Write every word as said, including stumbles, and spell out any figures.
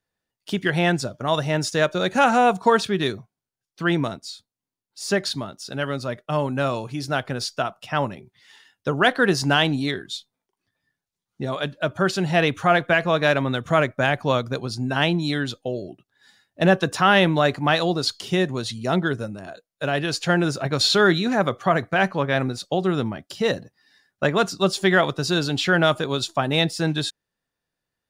keep your hands up. And all the hands stay up. They're like, haha, of course we do. Three months, six months. And everyone's like, oh no, he's not going to stop counting. The record is nine years. You know, a, a person had a product backlog item on their product backlog that was nine years old. And at the time, like my oldest kid was younger than that. And I just turned to this, I go, sir, you have a product backlog item that's older than my kid. Like, let's, let's figure out what this is. And sure enough, it was finance industry.